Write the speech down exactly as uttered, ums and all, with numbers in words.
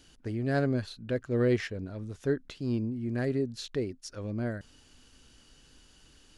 The unanimous Declaration of the thirteen United States of America.